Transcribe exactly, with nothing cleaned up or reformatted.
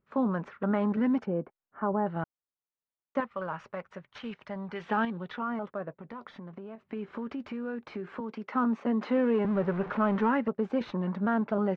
Performance remained limited, however. Several aspects of Chieftain design were trialed by the production of the F B forty-two oh two forty ton Centurion with a reclined driver position and mantel-less